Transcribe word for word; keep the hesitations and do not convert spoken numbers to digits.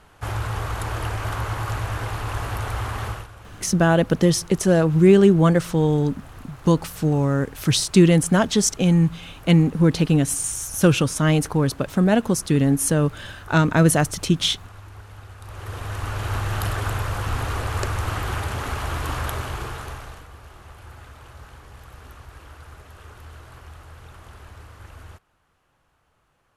About it, but there's it's a really wonderful book for for students, not just in and who are taking a social science course, but for medical students. So um, I was asked to teach